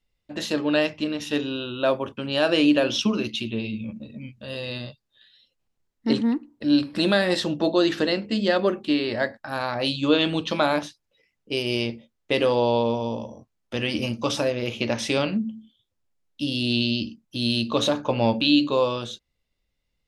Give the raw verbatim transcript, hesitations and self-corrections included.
Si alguna vez tienes el- la oportunidad de ir al sur de Chile. Eh, el, Ujú. el clima es un poco diferente ya porque a- ahí llueve mucho más, eh, pero, pero en cosa de vegetación y, y cosas como picos.